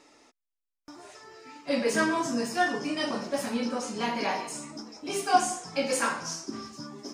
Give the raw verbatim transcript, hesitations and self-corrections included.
Empezamos nuestra rutina con desplazamientos laterales. ¿Listos? Empezamos.